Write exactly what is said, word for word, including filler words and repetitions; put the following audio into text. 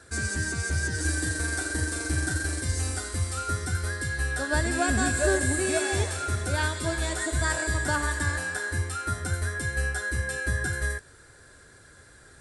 Kembali buat Om Susi yang punya Sekar Membahana.